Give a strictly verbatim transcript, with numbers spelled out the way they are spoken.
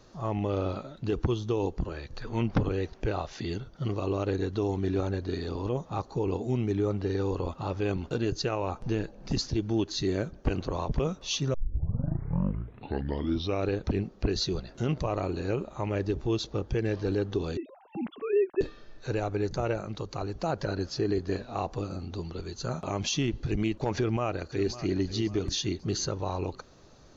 Am depus două proiecte. Un proiect pe AFIR în valoare de două milioane de euro. Acolo un milion de euro avem rețeaua de distribuție pentru apă și la canalizare prin presiune. În paralel am mai depus pe P N D L doi reabilitarea în totalitate a rețelei de apă în Dumbrăvița. Am și primit confirmarea că este eligibil și mi se va aloca